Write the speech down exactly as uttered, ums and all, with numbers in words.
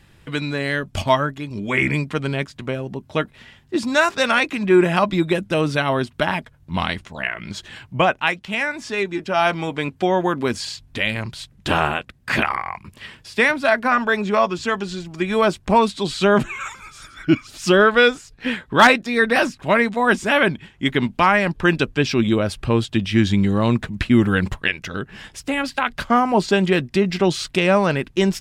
in there, parking, waiting for the next available clerk. There's nothing I can do to help you get those hours back, my friends. But I can save you time moving forward with Stamps dot com. Stamps dot com brings you all the services of the U S Postal Service. Service right to your desk twenty-four seven. You can buy and print official U S postage using your own computer and printer. Stamps dot com will send you a digital scale and it instantly